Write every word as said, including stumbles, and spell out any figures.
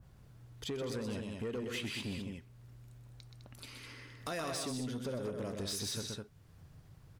Přirozeně, jedou všichni. A já si můžu teda vybrat, jestli se